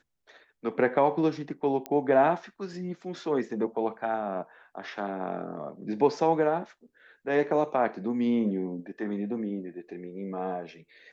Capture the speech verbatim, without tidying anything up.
No pré-cálculo a gente colocou gráficos e funções, entendeu? Colocar, achar, esboçar o gráfico, daí aquela parte, domínio, determine domínio, determine imagem,